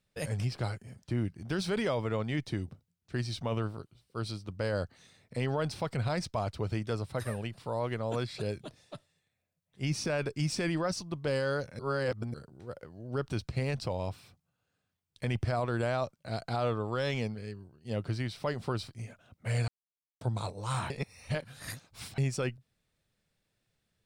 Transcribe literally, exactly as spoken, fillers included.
And he's got, dude, there's video of it on YouTube. Tracy Smothers versus the bear. And he runs fucking high spots with it. He does a fucking leapfrog and all this shit. He said he said he wrestled the bear, ripped his pants off, and he powdered out uh, out of the ring. And, you know, because he was fighting for his, you know, man, for my life. He's like,